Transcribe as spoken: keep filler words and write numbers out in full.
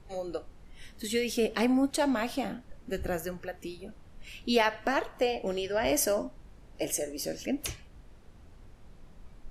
mundo. Entonces yo dije, hay mucha magia detrás de un platillo. Y aparte, unido a eso, el servicio al cliente.